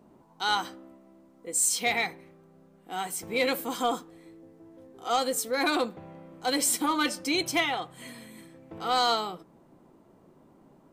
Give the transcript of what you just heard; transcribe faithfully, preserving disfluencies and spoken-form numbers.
Ah, this chair. Oh, it's beautiful. Oh, this room. Oh, there's so much detail. Oh.